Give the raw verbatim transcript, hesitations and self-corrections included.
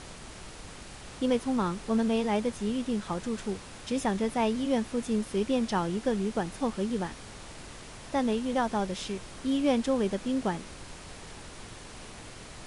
因为匆忙，我们没来得及预定好住处，只想着在医院附近随便找一个旅馆凑合一晚。但没预料到的是，医院周围的宾馆